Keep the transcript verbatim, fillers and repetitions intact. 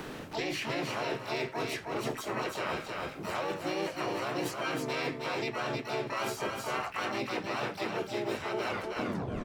पेश है भारत के कुछ प्रमुख समाचार। भारत ने अफगानिस्तान में तालिबान के पास सत्ता आने के बाद के मद्देनजर हालात